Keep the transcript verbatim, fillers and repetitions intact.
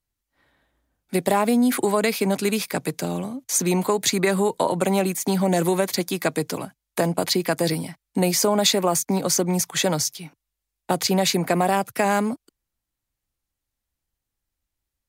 Vyprávění v úvodech jednotlivých kapitol s výjimkou příběhu o obrně lícního nervu ve třetí kapitole. Ten patří Kateřině. Nejsou naše vlastní osobní zkušenosti. Patří našim kamarádkám,